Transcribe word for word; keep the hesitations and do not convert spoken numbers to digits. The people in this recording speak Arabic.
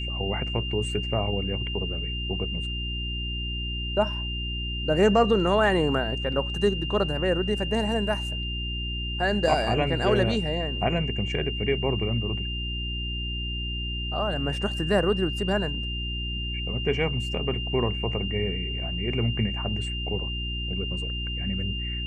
هو واحد خط وسط دفاع هو اللي ياخد كرة ذهبية في وجهة نظري. صح. ده غير برضو ان هو يعني ما كان لو كنت تدي كرة ذهبية رودري فاديها لهالاند احسن. هالاند اه يعني كان هالاند اولى بيها يعني. هالاند كان شايل الفريق برضه جنب رودري. اه لما مش تروح تديها رودري وتسيب هالاند. طب انت شايف مستقبل الكورة الفترة الجاية ايه؟ يعني ايه اللي ممكن يتحدث في الكورة من وجهة نظرك؟ يعني من